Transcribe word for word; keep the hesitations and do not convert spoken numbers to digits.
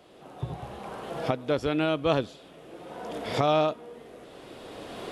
حدثنا بهز حا